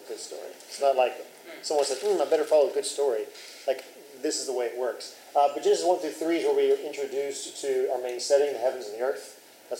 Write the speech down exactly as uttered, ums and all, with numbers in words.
good story. It's not like someone says, hmm, I better follow a good story. Like, this is the way it works. Uh, but Genesis one through three is where we are introduced to our main setting, the heavens and the earth. That's